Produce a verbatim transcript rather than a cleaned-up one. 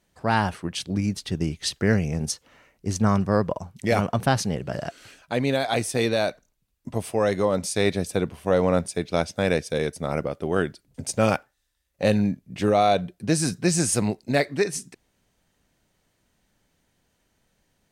craft, which leads to the experience, is nonverbal. Yeah. I'm fascinated by that. I mean, I, I say that before I go on stage. I said it before I went on stage last night. I say it's not about the words. It's not. And Gerard, this is this is some this